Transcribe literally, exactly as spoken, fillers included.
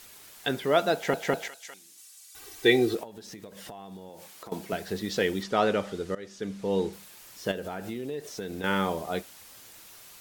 And throughout that tra- tra- tra- tra- things obviously got far more complex. As you say, we started off with a very simple set of ad units, and now I